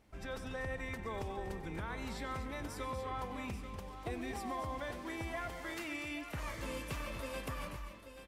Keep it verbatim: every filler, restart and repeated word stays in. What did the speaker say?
Just let it go. The night is young and so are we. In this moment we are free.